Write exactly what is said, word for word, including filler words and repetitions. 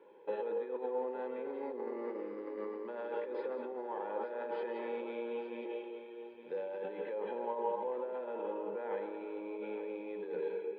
يقدرون مما كسبوا على شيء ذلك هو الضلال البعيد